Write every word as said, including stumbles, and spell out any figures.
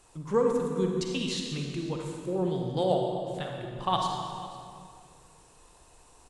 The growth of good taste may do what formal law found impossible.